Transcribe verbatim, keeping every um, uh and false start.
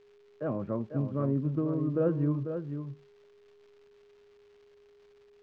É, eu jogo com os amigos do, do Brasil, do Brasil.